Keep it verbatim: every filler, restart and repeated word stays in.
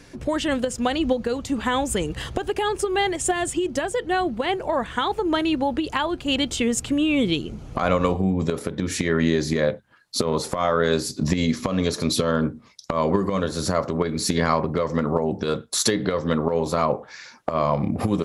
A portion of this money will go to housing, but the councilman says he doesn't know when or how the money will be allocated to his community. I don't know who the fiduciary is yet. So as far as the funding is concerned, uh, we're going to just have to wait and see how the government roll, the state government rolls out um, who the